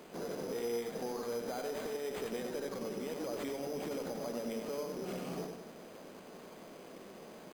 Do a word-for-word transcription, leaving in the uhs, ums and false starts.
eh, por dar este excelente reconocimiento. Ha sido mucho el acompañamiento